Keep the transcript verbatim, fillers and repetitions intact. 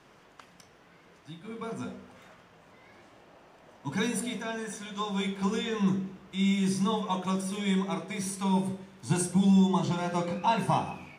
Dziękuję bardzo. Ukraiński taniec ludowy Klin i znów oklacuję artystów zespołu mażoretok Alfa.